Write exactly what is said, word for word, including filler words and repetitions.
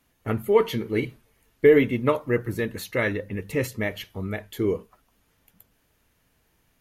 Unfortunately, Berry did not represent Australia in a Test match on that tour.